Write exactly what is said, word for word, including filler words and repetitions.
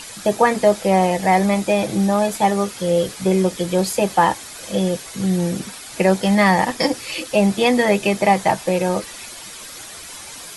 Te cuento que realmente no es algo que de lo que yo sepa, eh, mm, creo que nada. Entiendo de qué trata, pero